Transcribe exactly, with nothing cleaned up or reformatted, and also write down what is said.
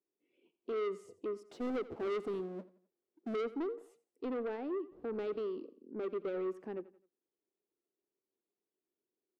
is is two opposing movements in a way, or maybe maybe there is kind of